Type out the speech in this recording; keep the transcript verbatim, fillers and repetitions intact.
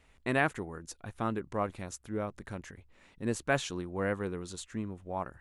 And afterwards, I found it broadcast throughout the country, and especially wherever there was a stream of water.